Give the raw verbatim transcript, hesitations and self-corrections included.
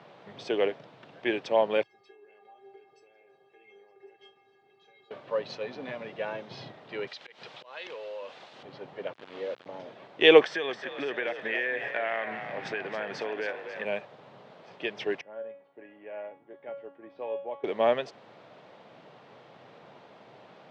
We've still got a bit of time left until round one, but uh, heading in the right direction. In terms of pre-season, how many games do you expect to play, or is it a bit up in the air at the moment? Yeah, look, still a still little bit up in the air. Um, obviously, at the moment, it's all about, you know, getting through training. It's pretty, uh, going through a pretty solid block at the moment.